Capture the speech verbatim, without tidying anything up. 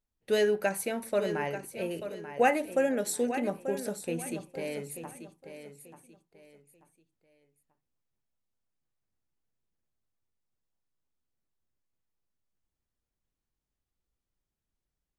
Tu educación formal, eh, ¿cuáles fueron los últimos cursos que hiciste, Elsa?